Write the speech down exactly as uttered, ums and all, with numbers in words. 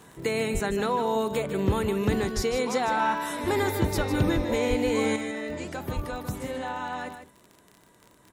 Things I know, get the money, me no change ya. Me no switch up, me remaining. Pick up, pick up, still hard.